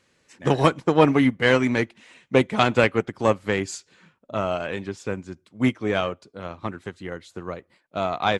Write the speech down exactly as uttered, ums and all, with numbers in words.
The one, the one where you barely make make contact with the club face, uh, and just sends it weakly out uh, one hundred fifty yards to the right. Uh, I